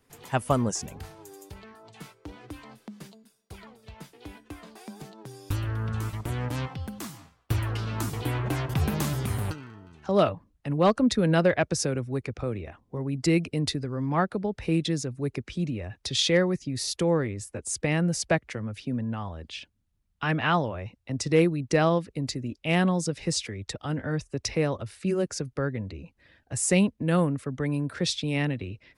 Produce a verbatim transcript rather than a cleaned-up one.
Have fun listening. Hello, and welcome to another episode of Wikipedia, where we dig into the remarkable pages of Wikipedia to share with you stories that span the spectrum of human knowledge. I'm Alloy, and today we delve into the annals of history to unearth the tale of Felix of Burgundy, a saint known for bringing Christianity